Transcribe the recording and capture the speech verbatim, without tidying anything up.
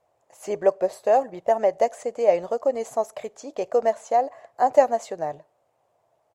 Ces blockbusters lui permettent d'accéder à une reconnaissance critique et commerciale internationale.